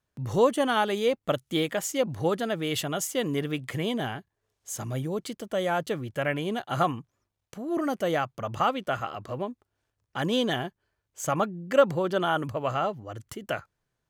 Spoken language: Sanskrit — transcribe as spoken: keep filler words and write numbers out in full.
भोजनालये प्रत्येकस्य भोजनवेषनस्य निर्विघ्नेन समयोचिततया च वितरणेन अहं पूर्णतया प्रभावितः अभवम्। अनेन समग्रभोजनानुभवः वर्धितः।